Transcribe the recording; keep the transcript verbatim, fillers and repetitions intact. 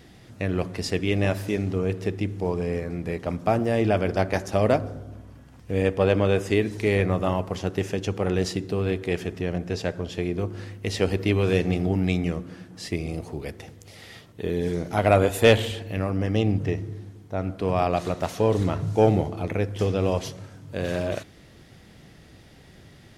en los que se viene haciendo este tipo de, de campaña, y la verdad que hasta ahora eh, podemos decir que nos damos por satisfechos por el éxito de que efectivamente se ha conseguido ese objetivo de ningún niño sin juguete. Eh, agradecer enormemente tanto a la plataforma como al resto de los eh,